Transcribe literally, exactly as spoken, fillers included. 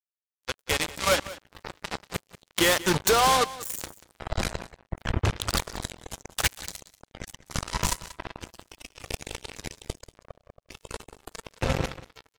Get into it. Get the dogs.